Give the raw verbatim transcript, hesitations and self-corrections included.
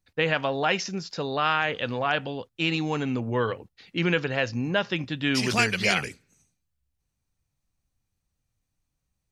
They have a license to lie and libel anyone in the world, even if it has nothing to do she with their job. Immunity.